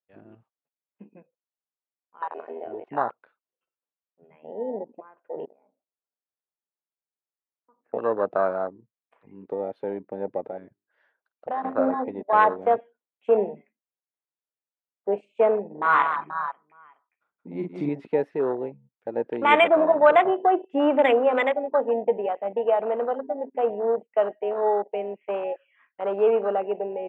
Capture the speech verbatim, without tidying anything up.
क्या? हार मान जाओ बेटा। बुकमार्क? नहीं, बुकमार्क थोड़ी है। चलो बताओ यार, तुम तो ऐसे भी मुझे पता है। प्रश्नवाचक चिन्ह, क्वेश्चन मार्क। ये चीज कैसे हो गई? पहले तो मैंने तुमको बोला कि कोई चीज नहीं है, मैंने तुमको हिंट दिया था, ठीक है। और मैंने बोला तुम इसका यूज करते हो पेन से, मैंने ये भी बोला कि तुमने